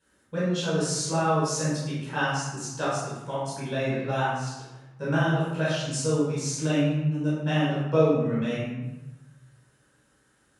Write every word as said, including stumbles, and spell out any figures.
When shall this slough of scent be cast, this dust of thoughts be laid at last, the man of flesh and soul be slain, and the man of bone remain?